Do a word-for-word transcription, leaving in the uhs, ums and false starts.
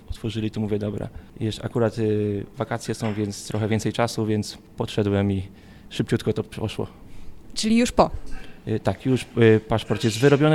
otworzyli, to mówię, dobra, wiesz, akurat y, wakacje są, więc trochę więcej czasu, więc podszedłem i szybciutko to poszło. Czyli już po? Y, tak, już y, paszport jest wyrobiony.